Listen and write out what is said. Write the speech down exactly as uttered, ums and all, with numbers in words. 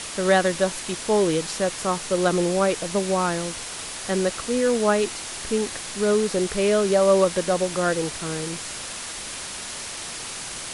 The rather dusky foliage sets off the lemon white of the wild, and the clear white, pink, rose, and pale yellow of the double guarding pines.